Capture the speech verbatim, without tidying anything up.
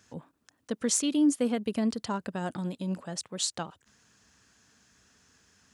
The proceedings they had begun to talk about on the inquest were stopped.